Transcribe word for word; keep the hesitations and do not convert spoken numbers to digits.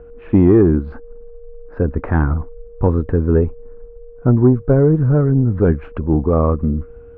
"She is," said the cow, positively, "and we've buried her in the vegetable garden."